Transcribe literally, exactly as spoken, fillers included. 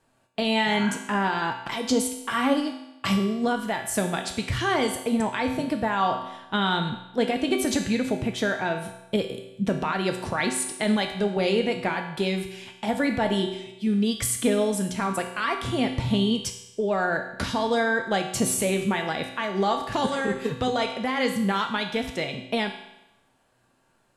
And uh, I just, I, I love that so much because, you know, I think about, um, like, I think it's such a beautiful picture of it, the body of Christ and like the way that God give everybody unique skills and talents. Like I can't paint or color like to save my life. I love color, but like that is not my gifting. And